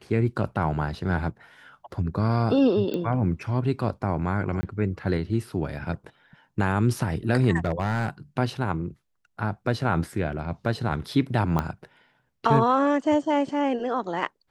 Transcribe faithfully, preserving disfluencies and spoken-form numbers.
เที่ยวที่เกาะเต่ามาใช่ไหมครับผมก็อืมอืมอืมว่าผมชอบที่เกาะเต่ามากแล้วมันก็เป็นทะเลที่สวยอะครับน้ำใสแล้วเห็นแบบว่าปลาฉลามอ่ะปลาฉลามเสือเหรอครับปลาฉลามครีบดำอะครับที่อ๋อมันใช่ใช่ใช่นึกออกแล้ว